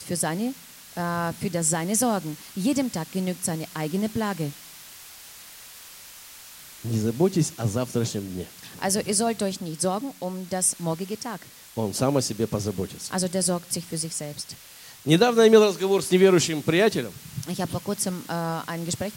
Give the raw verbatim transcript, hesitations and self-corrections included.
für, seine, äh, für das seine sorgen. Jedem Tag genügt seine eigene Plage. Не заботьтесь о завтрашнем дне. Also ihr sollt euch nicht sorgen um das morgige Tag. Он сам о себе позаботится. Also der sorgt sich für sich selbst. Недавно имел разговор с неверующим приятелем. Ich habe vor kurzem äh, ein Gespräch